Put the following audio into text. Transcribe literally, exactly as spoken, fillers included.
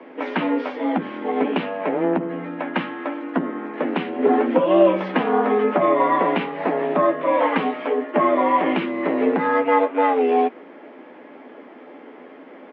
I gotta tell you.